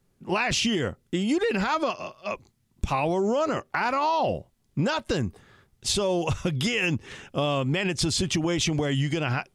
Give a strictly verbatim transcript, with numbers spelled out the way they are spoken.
last year. You didn't have a, a power runner at all. Nothing. So, again, uh, man, it's a situation where you're going to ha-